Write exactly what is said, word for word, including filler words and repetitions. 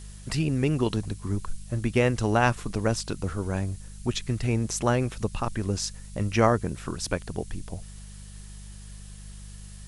Teen mingled in the group and began to laugh with the rest of the harangue, which contained slang for the populace and jargon for respectable people.